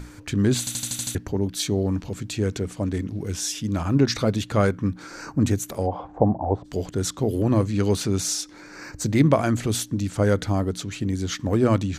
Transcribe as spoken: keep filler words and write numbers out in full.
Optimist. Die Produktion profitierte von den U S-China-Handelsstreitigkeiten und jetzt auch vom Ausbruch des Coronaviruses. Zudem beeinflussten die Feiertage zu chinesisch Neujahr die